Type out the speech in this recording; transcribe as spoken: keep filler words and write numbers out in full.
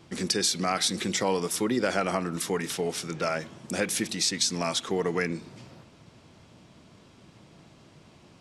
Contested marks in control of the footy. They had one hundred forty-four for the day. They had fifty-six in the last quarter when